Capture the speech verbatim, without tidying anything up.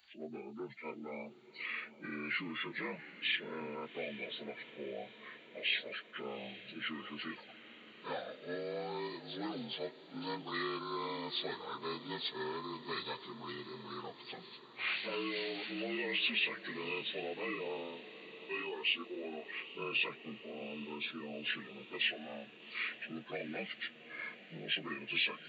Så bør du telle i tjue tjuetre, planlagt lagt på asfalt i tjue tjuefire. Ja, og hvor omfattende blir forarbeidene før veidekket blir, blir lagt av? Det må gjøres tilstrekkelig forarbeid. Det gjøres i år og sekten på fire komma fem kilometer som er planlagt. Og så blir det tilstrekkelig